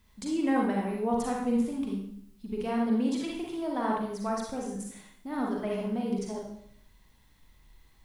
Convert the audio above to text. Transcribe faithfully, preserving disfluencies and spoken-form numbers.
"Do you know, Mary, what I've been thinking?" he began, immediately thinking aloud in his wife's presence, now that they had made it up.